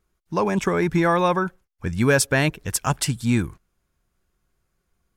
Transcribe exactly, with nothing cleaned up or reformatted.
Low intro A P R lover? With U S Bank, it's up to you.